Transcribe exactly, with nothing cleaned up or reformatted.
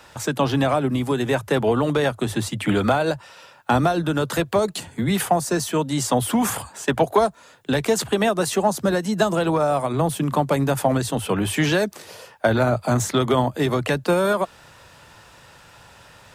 C'est en général au niveau des vertèbres lombaires que se situe le mal. Un mal de notre époque, huit Français sur dix en souffrent. C'est pourquoi la Caisse primaire d'assurance maladie d'Indre-et-Loire lance une campagne d'information sur le sujet. Elle a un slogan évocateur.